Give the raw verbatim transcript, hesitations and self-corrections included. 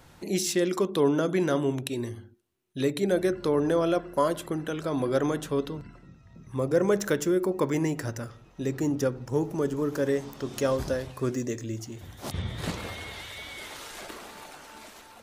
इस शेल को तोड़ना भी नामुमकिन है, लेकिन अगर तोड़ने वाला पाँच कुंटल का मगरमच्छ हो तो? मगरमच्छ कछुए को कभी नहीं खाता, लेकिन जब भूख मजबूर करे तो क्या होता है खुद ही देख लीजिए।